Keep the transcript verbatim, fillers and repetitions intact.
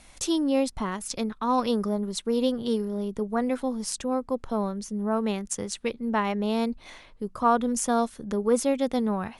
Fifteen years passed, and all England was reading eagerly the wonderful historical poems and romances written by a man who called himself the Wizard of the North.